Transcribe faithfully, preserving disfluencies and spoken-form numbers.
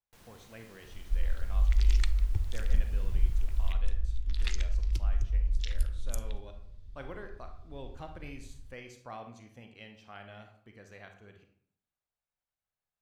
forced labor issues there, and also the, their inability to audit the uh, supply chains there. So, like, what are uh, will companies face problems you think in China because they have to adhere